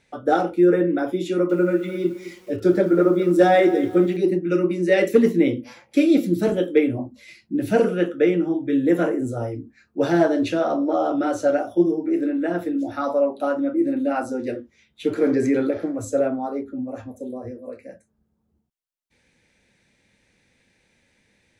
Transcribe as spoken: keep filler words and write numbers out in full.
dark urine ما فيش يوروبيليروبين التوتال بيليروبين زايد الكونجوجيتد بيليروبين زايد في الاثنين. كيف نفرق بينهم؟ نفرق بينهم بالليفر انزيم، وهذا ان شاء الله ما سنأخذه باذن الله في المحاضره القادمه باذن الله عز وجل. شكرا جزيلا لكم والسلام عليكم ورحمه الله وبركاته.